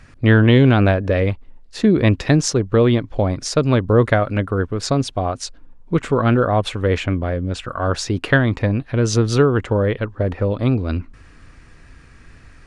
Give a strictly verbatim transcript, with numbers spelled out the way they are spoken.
Near noon on that day, two intensely brilliant points suddenly broke out in a group of sunspots, which were under observation by Mister R C Carrington at his observatory at Red Hill, England.